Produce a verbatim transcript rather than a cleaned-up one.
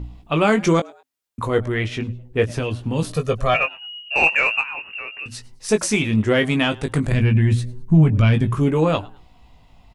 A large oil corporation that sells most of the product succeed in driving out the competitors who would buy the crude oil.